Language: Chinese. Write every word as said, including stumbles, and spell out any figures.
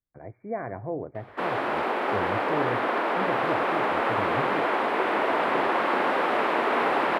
马来西亚，然后我在泰国，我们是一个比较具体的名字。